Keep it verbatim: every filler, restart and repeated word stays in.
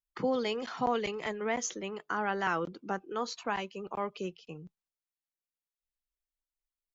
Pulling, hauling and wrestling are allowed, but no striking or kicking.